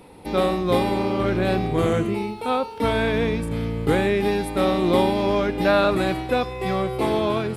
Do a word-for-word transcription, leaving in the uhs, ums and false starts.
The Lord and worthy of praise. Great is the Lord, now lift up your voice.